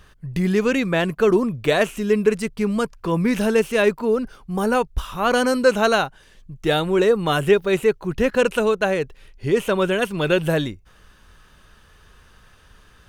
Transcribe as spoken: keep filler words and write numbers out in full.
Delivery मॅनकडून gas सिलिंडरची किंमत कमी झाल्याचे ऐकून मला फार आनंद झाला. त्यामुळे माझे पैसे कुठे खर्च होत आहेत हे समजण्यास मदत झाली.